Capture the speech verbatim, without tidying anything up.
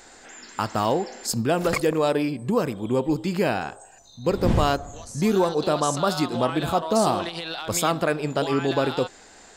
atau sembilan belas Januari dua ribu dua puluh tiga, bertempat di ruang utama Masjid Umar bin Khattab, Pesantren Intan Ilmu Barito